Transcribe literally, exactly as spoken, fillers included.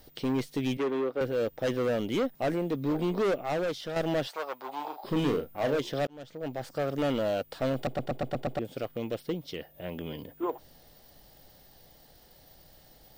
кеңестик идеологияга пайдаланды, э? Ал енді бүгінгі абай шығармашылығы, бүгінгі күні абай шығармашылығын басқа қырынан танытып сұрақпен бастайыншы әңгімені. Жоқ.